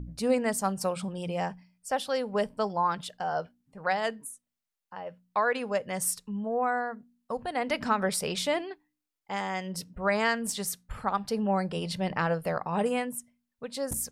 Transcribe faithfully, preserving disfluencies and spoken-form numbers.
doing this on social media, especially with the launch of Threads. I've already witnessed more open-ended conversation and brands just prompting more engagement out of their audience, which is